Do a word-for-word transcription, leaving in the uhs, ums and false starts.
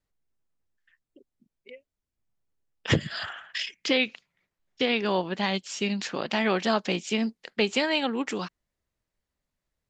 这这个我不太清楚，但是我知道北京北京那个卤煮